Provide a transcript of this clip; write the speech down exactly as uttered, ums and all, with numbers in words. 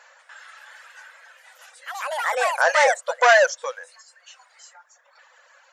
Але, але, тупая, что ли?